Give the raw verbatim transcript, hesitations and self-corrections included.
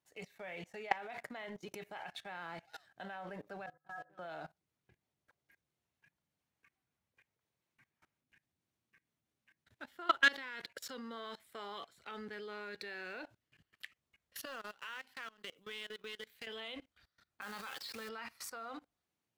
It's free. So yeah, I recommend you give that a try, and I'll link the website below. I thought I'd add some more thoughts on the low dough. So I found it really, really filling, and I've actually left some